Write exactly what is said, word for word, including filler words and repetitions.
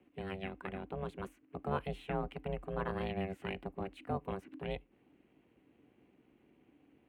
柳岡亮と申します。僕は一生客に困らないウェブサイト構築をコンセプトに